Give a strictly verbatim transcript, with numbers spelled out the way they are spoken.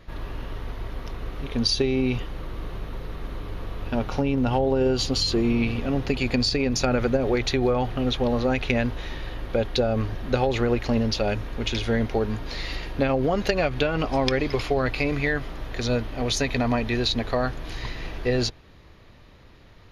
You can see how clean the hole is. Let's see, I don't think you can see inside of it that way too well, not as well as I can, but um, the hole's really clean inside, which is very important. Now, one thing I've done already before I came here, because I, I was thinking I might do this in the car, is